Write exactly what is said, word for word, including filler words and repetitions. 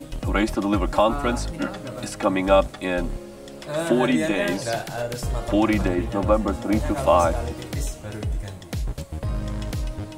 Race to Deliver conference is coming up in forty days. forty days, November three to five.